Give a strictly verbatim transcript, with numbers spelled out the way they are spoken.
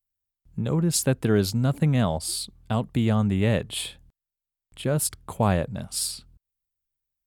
Notice that there is nothing else out beyond the edge, just quietness.